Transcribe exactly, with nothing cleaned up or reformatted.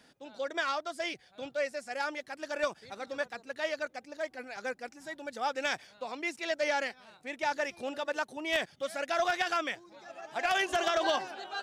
तुम कोर्ट में आओ तो सही। तुम तो ऐसे सरेआम ये कत्ल कर रहे हो। अगर तुम्हें कत्ल का ही अगर कत्ल का ही अगर कत्ल से ही तुम्हें जवाब देना है तो हम भी इसके लिए तैयार है। फिर क्या, अगर खून का बदला खून ही है तो सरकारों का क्या काम है? हटाओ इन सरकारों को।